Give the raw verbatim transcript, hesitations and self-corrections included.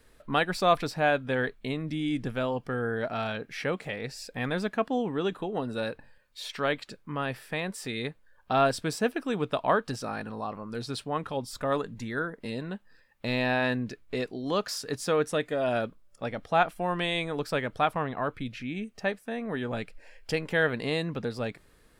Microsoft just had their indie developer uh, showcase, and there's a couple really cool ones that striked my fancy, uh, specifically with the art design in a lot of them. There's this one called Scarlet Deer Inn, and it looks it's so it's like a like a platforming. It looks like a platforming R P G type thing where you're like taking care of an inn, but there's like